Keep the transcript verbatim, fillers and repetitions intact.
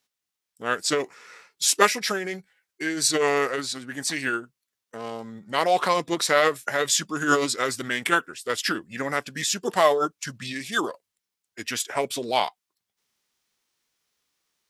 All right, so special training is, uh, as, as we can see here, um, not all comic books have have superheroes as the main characters. That's true. You don't have to be superpowered to be a hero. It just helps a lot.